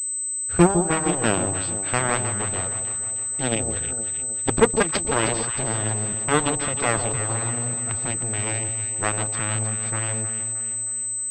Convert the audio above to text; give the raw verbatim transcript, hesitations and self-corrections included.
Who really knows how long it will last? Anyway, the book takes place in early two thousand one, I think May, around that time frame.